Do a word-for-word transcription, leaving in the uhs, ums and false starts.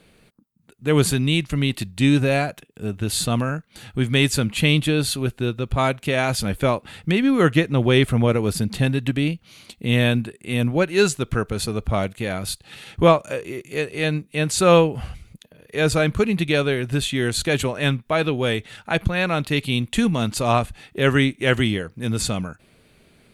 there was a need for me to do that uh, this summer. We've made some changes with the, the podcast, and I felt maybe we were getting away from what it was intended to be. And and what is the purpose of the podcast? Well, and and so as I'm putting together this year's schedule, and by the way, I plan on taking two months off every every year in the summer.